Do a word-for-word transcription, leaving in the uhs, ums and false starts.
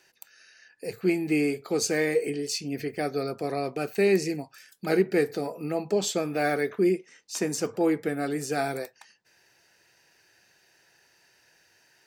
E quindi cos'è il significato della parola battesimo? Ma ripeto, non posso andare qui senza poi penalizzare